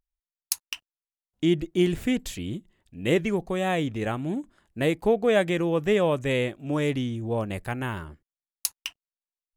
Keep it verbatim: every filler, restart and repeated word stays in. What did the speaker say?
Eid-il-Fitr nĩ thigũkũ ya Ithĩramu na ĩkũngũyagĩrwo thĩ yothe mweri wonekana.